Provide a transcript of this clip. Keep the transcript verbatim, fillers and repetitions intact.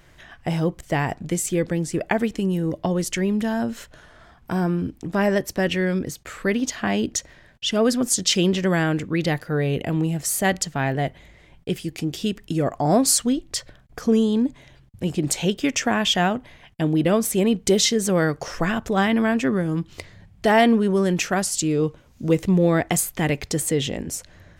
I hope that this year brings you everything you always dreamed of. Um, Violet's bedroom is pretty tight. She always wants to change it around, redecorate, and we have said to Violet, if you can keep your ensuite clean, you can take your trash out, and we don't see any dishes or crap lying around your room, then we will entrust you with more aesthetic decisions.